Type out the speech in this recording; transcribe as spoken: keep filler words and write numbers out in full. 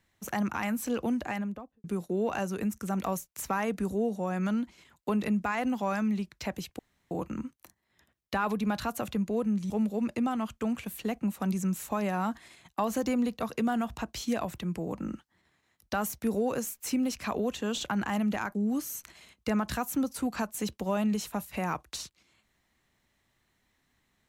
aus einem Einzel- und einem Doppelbüro, also insgesamt aus zwei Büroräumen. Und in beiden Räumen liegt Teppichboden. Da, wo die Matratze auf dem Boden liegt, drumherum immer noch dunkle Flecken von diesem Feuer. Außerdem liegt auch immer noch Papier auf dem Boden. Das Büro ist ziemlich chaotisch an einem der Akkus. Der Matratzenbezug hat sich bräunlich verfärbt.